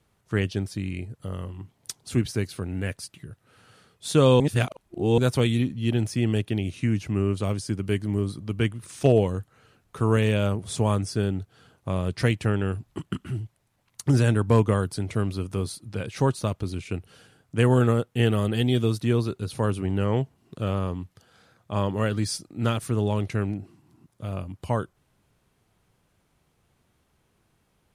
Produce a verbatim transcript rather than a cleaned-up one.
free agency um, sweepstakes for next year. So yeah, well, that's why you you didn't see him make any huge moves. Obviously, the big moves, the big four: Correa, Swanson, uh, Trey Turner, Xander Bogaerts. In terms of those that shortstop position, they weren't in on any of those deals as far as we know, um, um, or at least not for the long term um, part.